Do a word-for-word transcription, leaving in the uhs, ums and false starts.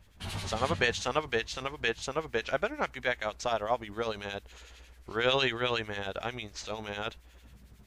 Son of a bitch, son of a bitch, son of a bitch, son of a bitch. I better not be back outside or I'll be really mad. Really, really mad. I mean so mad.